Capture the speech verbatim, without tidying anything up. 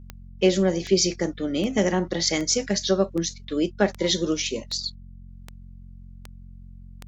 És un edifici cantoner de gran presència que es troba constituït per tres crugies.